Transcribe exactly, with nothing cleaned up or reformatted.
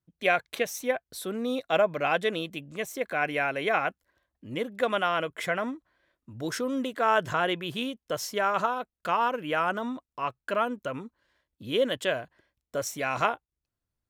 इत्याख्यस्य सुन्नीअरब् राजनीतिज्ञस्य कार्यालयात् निर्गमनानुक्षणं भुशुण्डिकाधारिभिः तस्याः कार् यानम् आक्रान्तं, येन च तस्याः